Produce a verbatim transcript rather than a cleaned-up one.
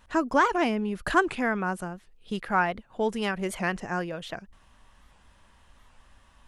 "How glad I am you've come, Karamazov!" he cried, holding out his hand to Alyosha.